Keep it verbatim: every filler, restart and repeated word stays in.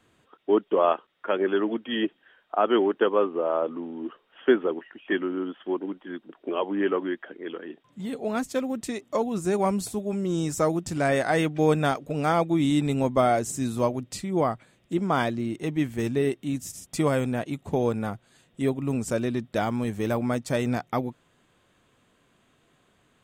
kodwa khangelela ukuthi abe wodwa abazalu feza kuhluhlelo lolusibona ukuthi kungabuyelwa kuyekhangelwa yini. Ye ungasitshela ukuthi okuze kwamsukumisa ukuthi laye ayebona kungakuyini, ngoba sizwa kuthiwa imali ebivele ithiwa yona ikhona yokulungisa leli damu ivela kuma China aku